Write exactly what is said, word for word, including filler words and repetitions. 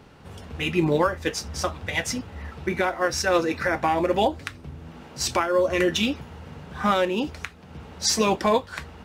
maybe more if it's something fancy. We got ourselves a Crabominable, Spiral Energy, Honey, Slowpoke,